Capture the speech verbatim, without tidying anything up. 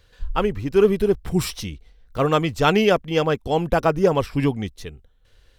আমি ভিতরে ভিতরে ফুঁসছি, কারণ আমি জানি আপনি আমায় কম টাকা দিয়ে আমার সুযোগ নিচ্ছেন।